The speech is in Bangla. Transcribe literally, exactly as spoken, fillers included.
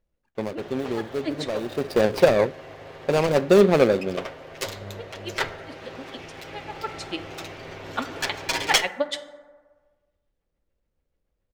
তোমাকে তুমি রোজ রোজ যদি বাড়ি এসে চেঁচাও তাহলে আমার একদমই ভালো লাগবে না। এক বছর